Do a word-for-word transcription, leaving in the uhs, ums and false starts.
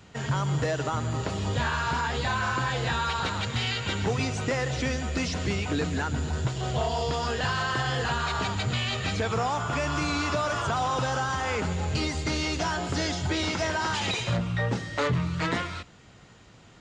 An der Wand. Ja, ja, ja. Wo ist der schönste Spiegel im Land? Oh la la. Zerbrochen die durch Zauberei ist die ganze Spiegelei.